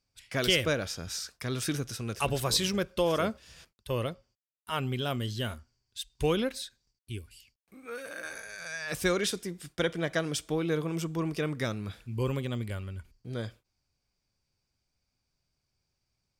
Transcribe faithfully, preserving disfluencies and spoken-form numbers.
Καλησπέρα σας. Καλώς ήρθατε στο Netflix. Αποφασίζουμε τώρα, τώρα αν μιλάμε για spoilers ή όχι. Ε, θεωρείς ότι πρέπει να κάνουμε spoiler? Εγώ νομίζω μπορούμε και να μην κάνουμε. Μπορούμε και να μην κάνουμε, ναι. Ναι.